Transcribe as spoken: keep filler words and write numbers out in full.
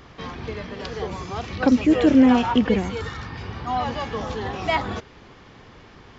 Компьютерная игра.